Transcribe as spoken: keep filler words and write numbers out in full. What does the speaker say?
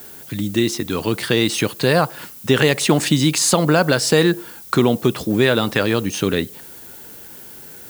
L'idée, c'est de recréer sur Terre des réactions physiques semblables à celles que l'on peut trouver à l'intérieur du Soleil.